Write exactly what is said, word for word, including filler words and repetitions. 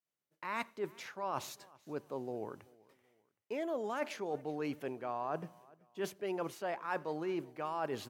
active trust with the Lord. Intellectual belief in God, just being able to say, I believe God is